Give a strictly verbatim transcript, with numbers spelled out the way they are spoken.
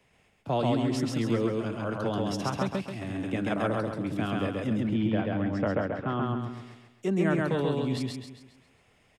Paul, Paul you recently wrote an article on this topic, and again, that article can be found at m p dot morningstar dot com. In the article, you